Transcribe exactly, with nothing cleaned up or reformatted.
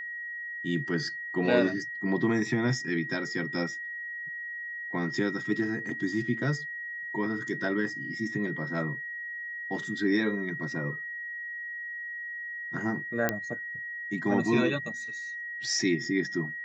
Y pues, como, Claro. dices- como tú mencionas, evitar ciertas, con ciertas fechas específicas, cosas que tal vez hiciste en el pasado o sucedieron en el pasado. Ajá. Claro, exacto. Y como Bueno, sigo yo puedo, entonces. sí, sigues tú.